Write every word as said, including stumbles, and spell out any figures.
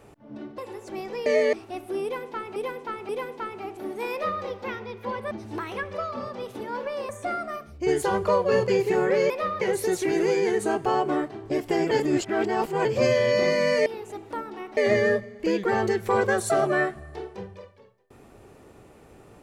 If we don't find, we don't find, we don't find her too, then I'll be grounded for the. My uncle will be furious. Summer. His uncle will be furious. This really is a bummer. If they let you run out right here, it's a bummer. He'll be grounded for the summer.